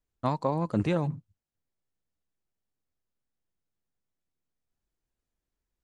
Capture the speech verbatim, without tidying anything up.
Nó có cần thiết không?